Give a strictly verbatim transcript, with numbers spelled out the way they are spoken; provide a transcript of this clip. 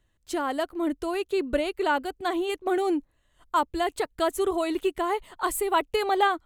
चालक म्हणतोय की ब्रेक लागत नाहीयेत म्हणून. आपला चक्काचूर होईल की काय असे वाटतेय मला.